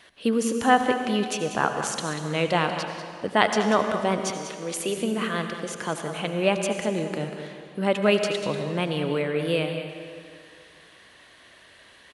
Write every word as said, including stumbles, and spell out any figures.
He was a perfect beauty about this time, no doubt, but that did not prevent him from receiving the hand of his cousin Henrietta Kaluga, who had waited for him many a weary year.